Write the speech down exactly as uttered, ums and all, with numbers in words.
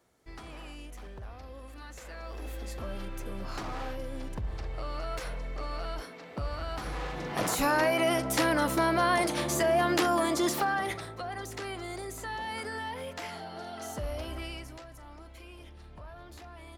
I try to turn off my mind, say I'm doing just fine, but I'm screaming inside like, say these words on repeat while I'm trying.